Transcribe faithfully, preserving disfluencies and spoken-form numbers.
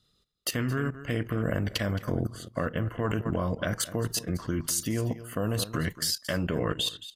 Timber, paper, and chemicals are imported while exports include steel, furnace bricks, and doors.